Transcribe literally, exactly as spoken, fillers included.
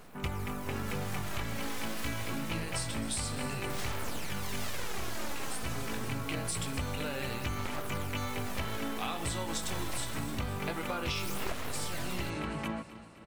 Everybody should